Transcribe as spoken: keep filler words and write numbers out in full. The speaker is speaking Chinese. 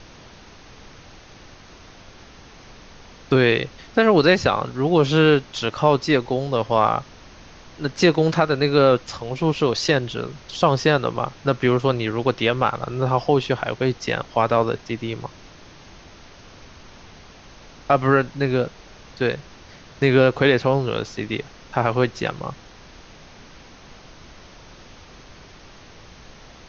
对，但是我在想，如果是只靠借工的话，那借工它的那个层数是有限制上限的嘛？那比如说你如果叠满了，那它后续还会减花刀的 D D 吗？啊，不是那个，对，那个傀儡操纵者的 C D，它还会减吗？